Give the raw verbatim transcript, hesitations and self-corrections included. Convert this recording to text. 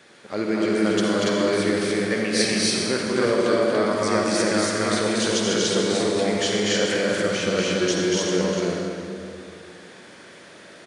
Ale będzie oznaczała emisji informacja są sprzeczne z sobą zwiększenie efektywności energetycznej.